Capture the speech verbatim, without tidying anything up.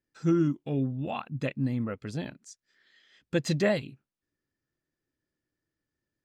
who or what that name represents. But today,